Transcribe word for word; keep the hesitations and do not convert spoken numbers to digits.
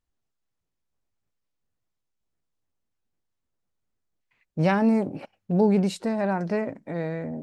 Yani bu gidişte herhalde